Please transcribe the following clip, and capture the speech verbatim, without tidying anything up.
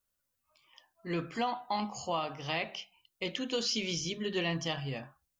Le plan en croix grecque est tout aussi visible de l'intérieur.